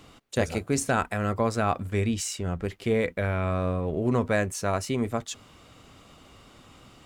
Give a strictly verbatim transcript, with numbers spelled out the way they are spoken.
Cioè che Esatto. questa è una cosa verissima perché, ehm, uno pensa: "Sì, mi faccio"